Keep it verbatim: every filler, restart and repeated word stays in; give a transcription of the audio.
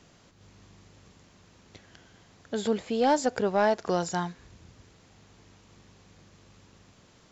зульфия закрывает глаза